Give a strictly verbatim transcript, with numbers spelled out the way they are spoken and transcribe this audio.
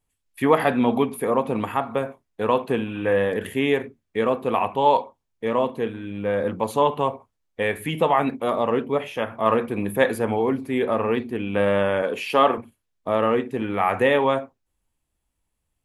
في واحد موجود في إيراد المحبة، إيراد ال- الخير، إيراد العطاء، إيراد ال- البساطة. آه، في طبعا قريت وحشة، قريت النفاق زي ما قلتي، قريت ال- الشر، قريت العداوة.